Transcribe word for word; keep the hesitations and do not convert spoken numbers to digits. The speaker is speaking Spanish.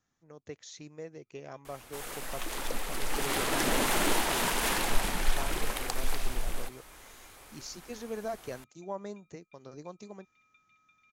no te exime de que ambas dos compartan obligatorio. Y sí que es verdad que antiguamente, cuando digo antiguamente,